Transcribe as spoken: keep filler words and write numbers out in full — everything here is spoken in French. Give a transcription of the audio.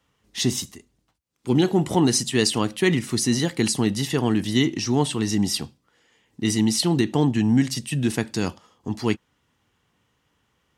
chez Cité. Pour bien comprendre la situation actuelle, il faut saisir quels sont les différents leviers jouant sur les émissions. Les émissions dépendent d'une multitude de facteurs. On pourrait